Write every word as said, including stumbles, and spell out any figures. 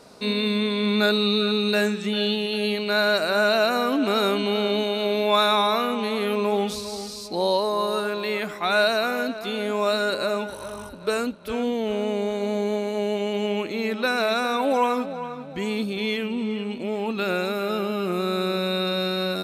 إن الذين آمنوا وعملوا الصالحات وأخبتوا إلى ربهم أولئك